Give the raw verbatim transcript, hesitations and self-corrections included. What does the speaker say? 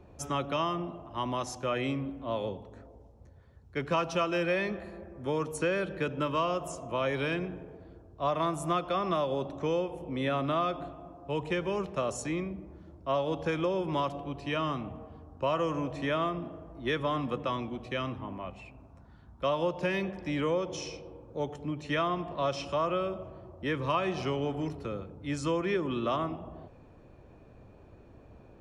Անձնական համասկային աղոթք։ Կքաջալերենք, որ ձեր գտնված վայրեն առանձնական աղոթքով միանաք հոգևոր դասին, աղոթելով մարդկության, բարօրության և անվտանգության համար։ Կաղոթենք Տիրոջ օգնությամբ աշխարհը և հայ ժողովուրդը իզորի ու լան